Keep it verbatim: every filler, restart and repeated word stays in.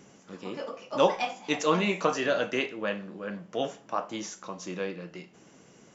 okay nope it's only considered a date when when both parties consider it a date